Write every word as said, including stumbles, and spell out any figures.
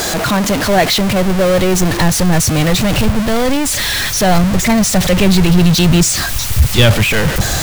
content collection capabilities and S M S management capabilities. So it's kind of stuff that gives you the heebie-jeebies. Yeah, for sure.